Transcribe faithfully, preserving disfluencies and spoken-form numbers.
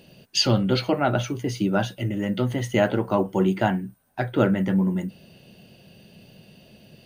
Son dos jornadas sucesivas en el entonces Teatro Caupolicán, actualmente monumento.